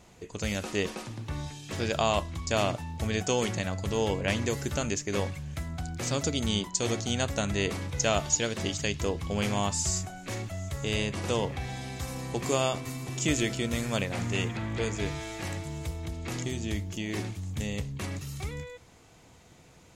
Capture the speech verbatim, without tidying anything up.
ことになって、それであじゃあおめでとうみたいなことを ライン で送ったんですけど、その時にちょうど気になったんで、じゃあ調べていきたいと思います。えー、っと僕はきゅうじゅうきゅうねん生まれなんで、とりあえずきゅうじゅうきゅうねん